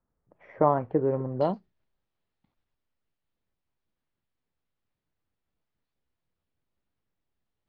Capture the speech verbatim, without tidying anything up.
Şu anki durumunda.